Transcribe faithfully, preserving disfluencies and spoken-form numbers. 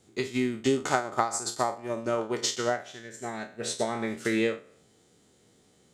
if you do come across this problem, you'll know which direction is not responding for you.